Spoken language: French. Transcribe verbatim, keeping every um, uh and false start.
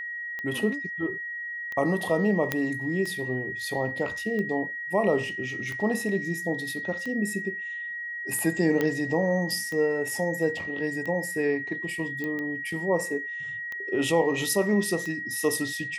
Le truc, Mhm. c'est que un autre ami m'avait aiguillé sur, euh, sur un quartier. Donc, voilà, je, je- je connaissais l'existence de ce quartier, mais c'était, c'était une résidence euh, sans être une résidence. C'est quelque chose de, tu vois, c'est genre, je savais où ça, se- ça se situe.